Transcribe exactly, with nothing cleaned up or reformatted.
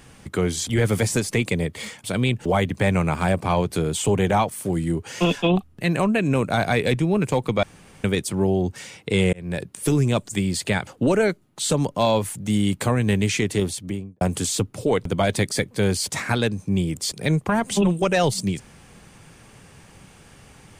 because you have a vested stake in it. So, I mean, why depend on a higher power to sort it out for you? Mm-hmm. And on that note, I, I do want to talk about of its role in filling up these gaps. What are some of the current initiatives being done to support the biotech sector's talent needs? And perhaps what else needs?